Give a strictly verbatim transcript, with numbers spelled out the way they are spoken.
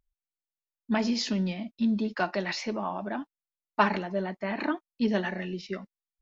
Magí Sunyer indica que la seva obra parla de la terra i de la religió.